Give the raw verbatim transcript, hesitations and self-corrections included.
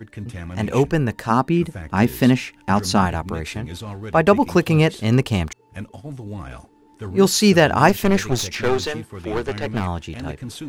and open the copied iFinish outside operation by double-clicking it in the CAM tree. You'll see that iFinish was chosen for the technology type.